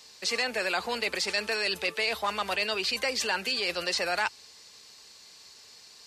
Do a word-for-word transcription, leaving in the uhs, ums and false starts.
El presidente de la Junta y presidente del P P, Juanma Moreno, visita Islantille, donde se dará